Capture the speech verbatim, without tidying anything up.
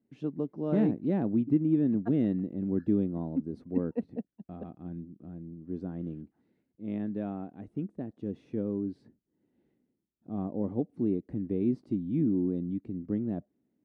should look like. Yeah, yeah. We didn't even win, and we're doing all of this work uh, on on resigning, and uh, I think that just shows, uh, or hopefully it conveys to you, and you can bring that